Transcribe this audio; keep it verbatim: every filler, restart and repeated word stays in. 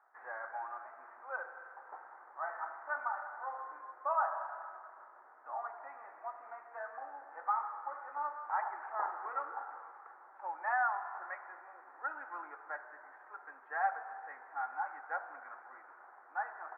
Jab on him and he slips. Right? I'm semi-frozen, but the only thing is once he makes that move, if I'm quick enough, I can turn with him. So now, to make this move really, really effective, you slip and jab at the same time. Now you're definitely going to freeze him. Now you're going to